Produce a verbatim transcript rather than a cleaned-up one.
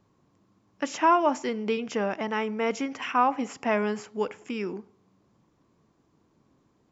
a child was in danger and I imagined how his parents would feel